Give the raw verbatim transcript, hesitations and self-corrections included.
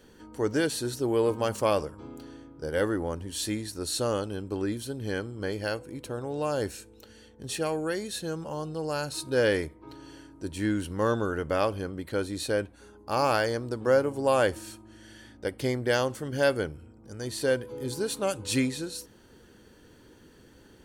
For this is the will of my Father, that everyone who sees the Son and believes in him may have eternal life, and shall raise him on the last day." The Jews murmured about him because he said, "I am the bread of life that came down from heaven." And they said, "Is this not Jesus,